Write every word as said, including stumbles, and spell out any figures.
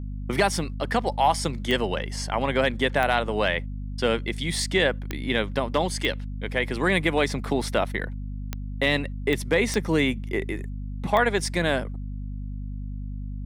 we've got some a couple awesome giveaways. I want to go ahead and get that out of the way. So if you skip, you know, don't don't skip, okay? Because we're going to give away some cool stuff here. And it's basically, it, it, part of it's going to